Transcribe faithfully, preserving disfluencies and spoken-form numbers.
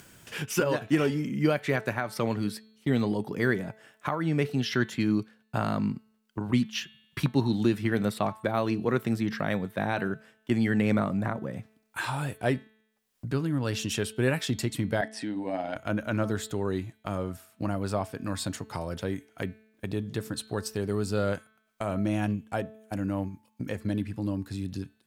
So, yeah. you know, you, you actually have to have someone who's here in the local area. How are you making sure to um, reach people who live here in the Sauk Valley? What are things that you're trying with that or getting your name out in that way? I, I building relationships, but it actually takes me back to uh, an, another story of when I was off at North Central College. I, I, I did different sports there. There was a, a man, I, I don't know if many people know him because you did